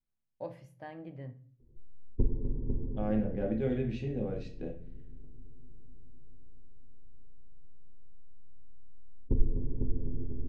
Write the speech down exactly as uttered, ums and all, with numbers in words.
Ofisten gidin. Aynen. Ya bir de öyle bir şey de var işte.